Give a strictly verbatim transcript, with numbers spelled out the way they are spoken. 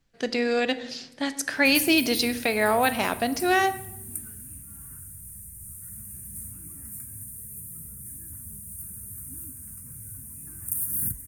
The dude. That's crazy. Did you figure out what happened to it?